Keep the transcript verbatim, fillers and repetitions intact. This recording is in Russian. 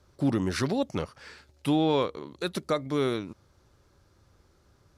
курами животных, то это как бы